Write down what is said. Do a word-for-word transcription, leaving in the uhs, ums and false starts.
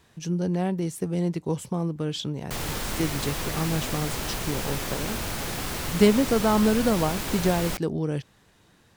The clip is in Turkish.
Ucunda neredeyse Venedik-Osmanlı barışını yani edecek bir anlaşmazlık çıkıyor ortaya. Devlet adamları da var ticaretle uğraşan.